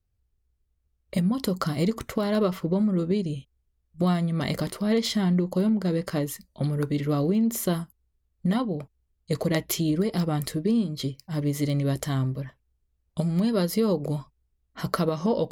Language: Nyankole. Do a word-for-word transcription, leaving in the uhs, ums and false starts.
Emotoka erikutwara abafubi omu rubiri bwanyuma ekatwara eshanduuko y'omugabekazi omu rubiri rwa Windsor nabo ekuratiirwe abantu bingi abaizire nibatambura. Omu mwebazo ogwo hakabaho